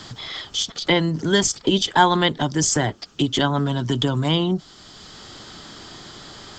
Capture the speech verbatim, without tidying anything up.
and list each element of the set, each element of the domain,